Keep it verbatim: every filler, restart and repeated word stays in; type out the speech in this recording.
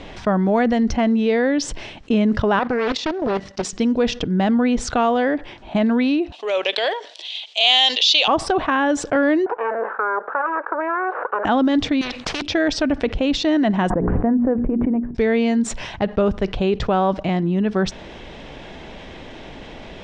for more than ten years in collaboration with distinguished memory scholar Henry Roediger. And she also has earned in her prior careers an elementary teacher certification and has extensive teaching experience at both the K twelve and university